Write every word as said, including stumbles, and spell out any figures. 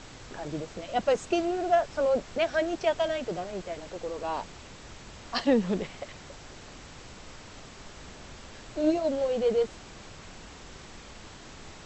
感じですね。やっぱりスケジュールがそのね半日空かないとダメみたいなところがあるのでいい思い出です。